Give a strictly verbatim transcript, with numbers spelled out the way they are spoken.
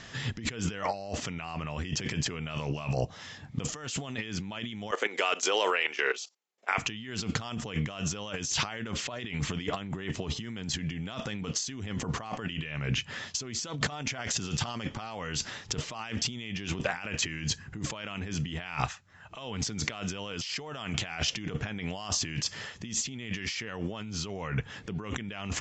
because they're all phenomenal. He took it to another level. The first one is Mighty Morphin Godzilla Rangers. After years of conflict, Godzilla is tired of fighting for the ungrateful humans who do nothing but sue him for property damage. So he subcontracts his atomic powers to five teenagers with attitudes who fight on his behalf. Oh, and since Godzilla is short on cash due to pending lawsuits, these teenagers share one Zord, the broken down